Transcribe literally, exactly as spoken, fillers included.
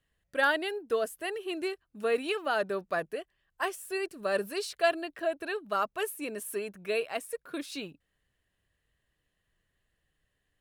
پرٛانین دوستن ہٕنٛدِ ؤری وادو پتہٕ اسہ سۭتۍ ورزش کرنہٕ خٲطرٕ واپس ینہٕ سۭتۍ گٔیہ اسہ خوشی۔